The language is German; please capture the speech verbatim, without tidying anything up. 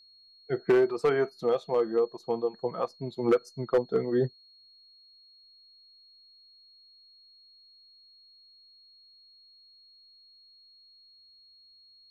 Okay, das habe ich jetzt zum ersten Mal gehört, dass man dann vom ersten zum letzten kommt irgendwie.